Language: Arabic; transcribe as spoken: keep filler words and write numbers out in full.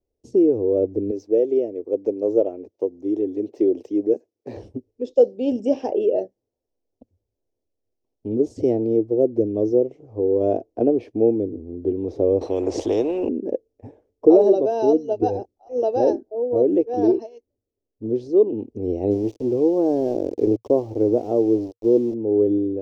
بُصّي، هو بالنسبة لي يعني بغض النظر عن التطبيل اللي أنتِ قُلتيه ده مش تطبيل دي حقيقة. بُصّي، يعني بغض النظر هو أنا مش مؤمن بالمساواة خالص، لإن كل واحد الله بقى، الله المفروض بقى، الله بقى، هاقول هو هاقول دي لِك بقى ليه، حاجة مش ظُلم، يعني مش اللي هو القهر بقى والظلم وال